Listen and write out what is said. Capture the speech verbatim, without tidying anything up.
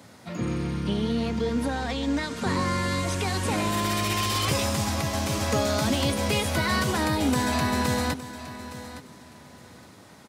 Ibunzoin nafas kau